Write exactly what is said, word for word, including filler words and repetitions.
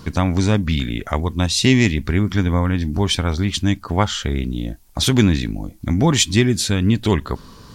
и там в изобилии, а вот на севере привыкли добавлять в борщ различные квашения, особенно зимой. Борщ делится не только